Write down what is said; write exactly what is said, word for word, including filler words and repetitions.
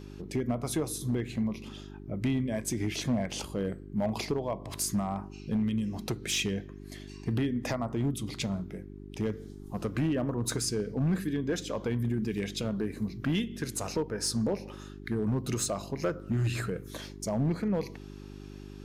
Тэгээд надаас юу асуусан бэ гэх юм бол би энэ айцыг хэрэглэн арилгах вэ? Монгол руугаа буцнаа. Энэ миний нутаг биш ээ. Тэгээд би та надад юу зөвлөж байгаа юм бэ? Тэгээд одоо би ямар өнцгөөс өмнөх видеон дээр ч одоо энэ видео дээр ярьж байгаа юм бэ гэх юм бол би тэр залуу байсан бол би өнөөдрөөс ахуулаад юу хийх вэ? За өмнөх нь бол